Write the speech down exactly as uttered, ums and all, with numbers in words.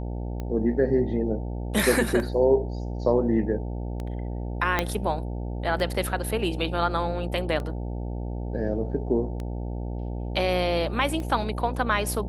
Olivia Regina. Eu botei só, só Olivia. Ai, que bom. Ela deve ter ficado feliz, mesmo ela não entendendo. É, ela ficou. É, mas então, me conta mais sobre